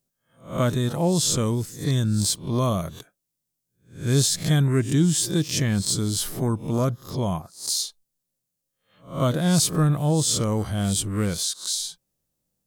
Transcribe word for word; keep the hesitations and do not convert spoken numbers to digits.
but it also thins blood. This can reduce the chances for blood clots. But aspirin also has risks.